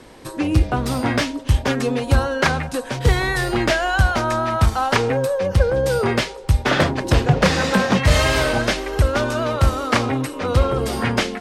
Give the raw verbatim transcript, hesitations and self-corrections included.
Be on and give me your love to handle. Take a bit of my love.